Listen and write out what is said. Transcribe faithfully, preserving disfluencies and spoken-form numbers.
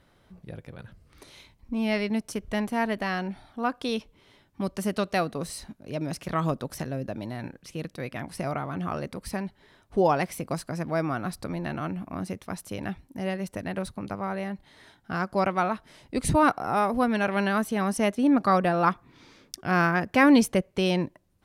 järkevänä. Niin, eli nyt sitten säädetään laki, mutta se toteutus ja myöskin rahoituksen löytäminen siirtyy ikään kuin seuraavan hallituksen huoleksi, koska se voimaanastuminen on, on sitten vasta siinä edellisten eduskuntavaalien ää, korvalla. Yksi huo, ää, huomionarvoinen asia on se, että viime kaudella ää, käynnistettiin